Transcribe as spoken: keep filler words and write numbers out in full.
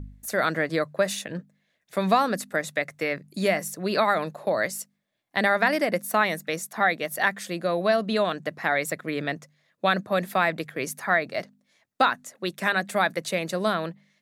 Sir Andre, your question, from Valmet's perspective, yes, we are on course, and our validated science-based targets actually go well beyond the Paris Agreement one point five degrees target. But we cannot drive the change alone,